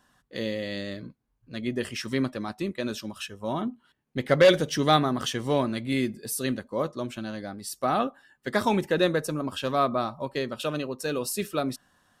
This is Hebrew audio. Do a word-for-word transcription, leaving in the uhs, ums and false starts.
נגיד חישובים מתמטיים, כן, איזשהו מחשבון, מקבל את התשובה מהמחשבון, נגיד עשרים דקות, לא משנה רגע המספר, וככה הוא מתקדם בעצם למחשבה הבאה, אוקיי, ועכשיו אני רוצה להוסיף למספר,